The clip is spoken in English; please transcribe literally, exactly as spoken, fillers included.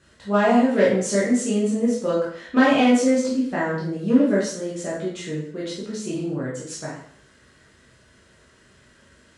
Why I have written certain scenes in this book, my answer is to be found in the universally accepted truth which the preceding words express.